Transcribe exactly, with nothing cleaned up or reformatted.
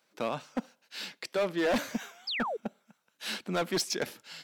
to kto wie, to napiszcie w